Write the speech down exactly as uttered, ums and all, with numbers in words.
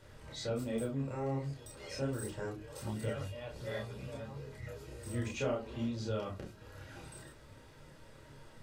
Seven, eight of them? Um, seven or ten. Okay. Here's Chuck. He's, uh,